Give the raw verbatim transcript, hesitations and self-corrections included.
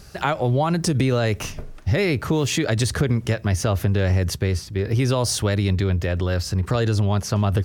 I wanted to be like, hey, cool shoot. I just couldn't get myself into a headspace to be. He's all sweaty and doing deadlifts, and he probably doesn't want some other